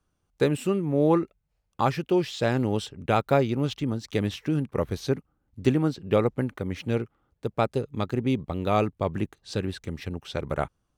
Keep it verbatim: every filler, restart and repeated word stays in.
تٔمۍ سُنٛد مول آشوتوش سین اوس ڈھاکہ یونیورسٹی منٛز کیمسٹری ہُنٛد پروفیسر، دِلہِ منٛز ڈیولپمنٹ کمشنر تہٕ پتہٕ مغربی بنگال پبلک سروس کمیشنُک سربراہ۔